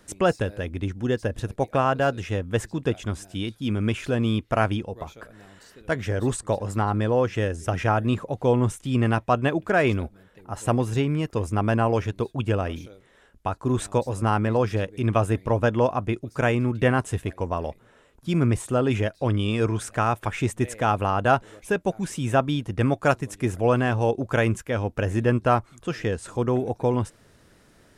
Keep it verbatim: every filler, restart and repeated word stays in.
spletete, když budete předpokládat, že ve skutečnosti je tím myšlený pravý opak. Takže Rusko oznámilo, že za žádných okolností nenapadne Ukrajinu. A samozřejmě to znamenalo, že to udělají. Pak Rusko oznámilo, že invazi provedlo, aby Ukrajinu denacifikovalo. Tím mysleli, že oni, ruská fašistická vláda, se pokusí zabít demokraticky zvoleného ukrajinského prezidenta, což je shodou okolností